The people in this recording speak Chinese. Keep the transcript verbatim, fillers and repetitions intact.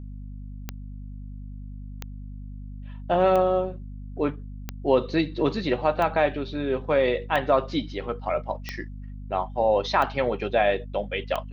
呃，我我自我自己的话，大概就是会按照季节会跑来跑去，然后夏天我就在东北角，